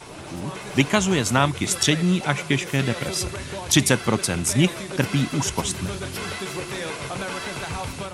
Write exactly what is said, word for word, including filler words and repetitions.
vykazuje známky střední až těžké deprese. třicet procent z nich trpí úzkostmi.